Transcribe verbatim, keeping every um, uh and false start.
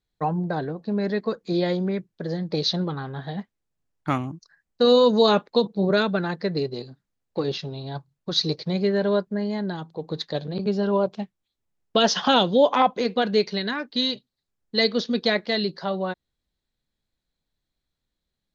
Prompt डालो कि मेरे को एआई में प्रेजेंटेशन बनाना है, हाँ। तो वो आपको पूरा बना के दे देगा। कोई इशू नहीं है, आप कुछ लिखने की जरूरत नहीं है, ना आपको कुछ करने की जरूरत है। बस हाँ, वो आप एक बार देख लेना कि लाइक उसमें क्या क्या लिखा हुआ है।